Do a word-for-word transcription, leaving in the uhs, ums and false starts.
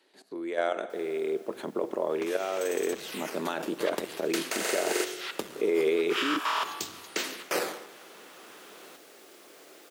Estudiar, eh, por ejemplo, probabilidades, matemáticas, estadísticas, eh, y